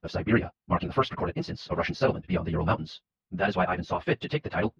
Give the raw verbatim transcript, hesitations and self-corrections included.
of Siberia, marking the first recorded instance of Russian settlement beyond the Ural Mountains. That is why Ivan saw fit to take the title